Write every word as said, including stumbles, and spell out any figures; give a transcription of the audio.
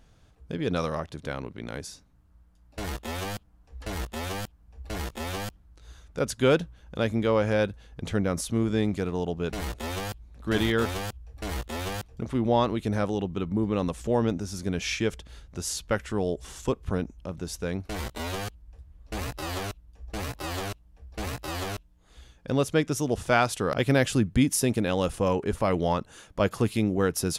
Maybe another octave down would be nice. That's good, and I can go ahead and turn down smoothing, get it a little bit grittier. And if we want, we can have a little bit of movement on the formant. This is going to shift the spectral footprint of this thing. And let's make this a little faster. I can actually beat sync an L F O if I want by clicking where it says